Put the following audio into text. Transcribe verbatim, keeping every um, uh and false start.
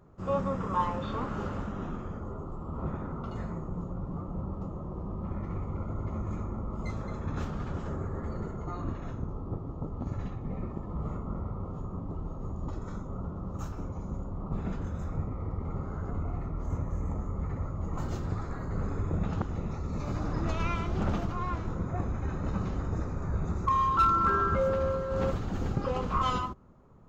Designação.